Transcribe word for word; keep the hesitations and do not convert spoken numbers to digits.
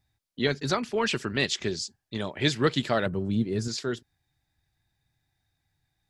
Yeah, it's unfortunate for Mitch because, you know, his rookie card, I believe, is his first.